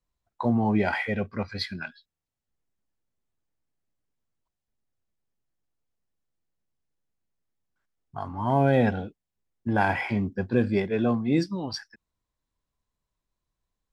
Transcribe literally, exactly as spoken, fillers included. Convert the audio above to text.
como viajero profesional? Vamos a ver, ¿la gente prefiere lo mismo?